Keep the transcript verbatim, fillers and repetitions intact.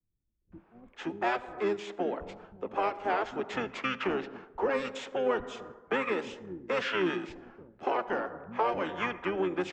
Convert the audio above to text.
To F in Sports, the podcast with two teachers, grade sports, biggest issues. Parker, how are you doing this